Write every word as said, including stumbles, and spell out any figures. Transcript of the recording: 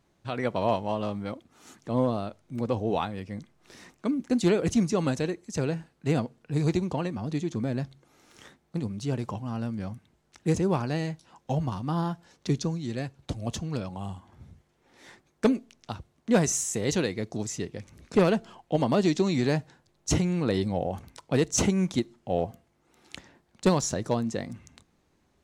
下呢個爸爸媽媽啦咁樣，咁啊我覺得好玩嘅已經。咁跟住咧，你知唔知我問仔咧之後咧，你又你佢點講？你媽媽最中意做咩咧？跟住唔知啊，你講下啦咁樣。你個仔話咧，我媽媽最中意咧同我沖涼啊。咁啊，因為係寫出嚟嘅故事嚟嘅。佢話咧，我媽媽最中意咧清理我或者清潔我，將我洗乾淨。